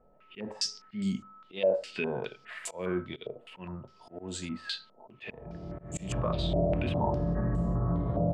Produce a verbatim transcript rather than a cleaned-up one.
jetzt die erste Folge von Rosis Hotel. Viel Spaß, bis morgen.